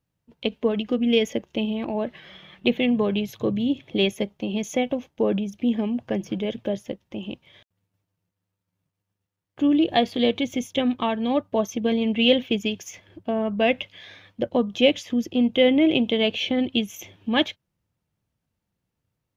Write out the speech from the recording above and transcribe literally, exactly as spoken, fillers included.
एक बॉडी को भी ले सकते हैं और डिफरेंट बॉडीज़ को भी ले सकते हैं, सेट ऑफ बॉडीज़ भी हम कंसिडर कर सकते हैं। Truly isolated systems are not possible in real physics, uh, but the objects whose internal interaction is much